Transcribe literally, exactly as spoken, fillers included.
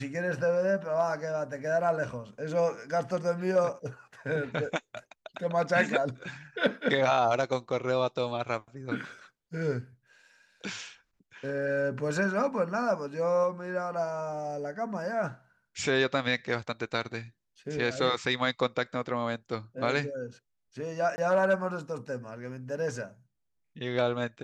Si quieres C B D, pero va, que va, te quedará lejos. Esos gastos de envío te, te, te machacan. Que va, ahora con correo va todo más rápido. Eh, pues eso, pues nada, pues yo me iré ahora a la cama ya. Sí, yo también, que es bastante tarde. Sí, si eso, ahí seguimos en contacto en otro momento, ¿vale? Eso es. Sí, ya, ya hablaremos de estos temas, que me interesan. Igualmente.